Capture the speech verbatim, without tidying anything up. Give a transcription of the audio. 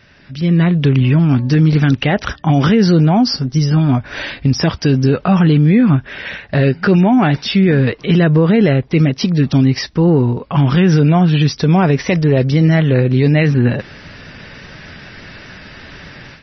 Biennale de Lyon deux mille vingt-quatre, en résonance, disons une sorte de hors les murs. Euh, comment as-tu euh, élaboré la thématique de ton expo en résonance justement avec celle de la Biennale lyonnaise ?